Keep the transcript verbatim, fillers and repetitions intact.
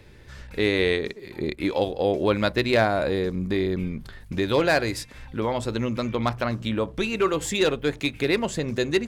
Eh, eh, o, o, o en materia eh, de, de dólares lo vamos a tener un tanto más tranquilo, pero lo cierto es que queremos entender